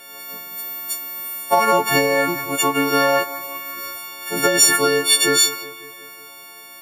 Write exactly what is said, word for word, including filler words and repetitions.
Basically, it's just